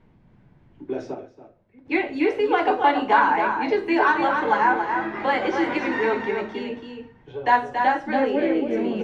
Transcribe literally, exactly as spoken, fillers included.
Bless up. You're, you seem like a funny guy. You just do, I love to laugh, but it's just giving real gimmicky. That's, that's really it to me.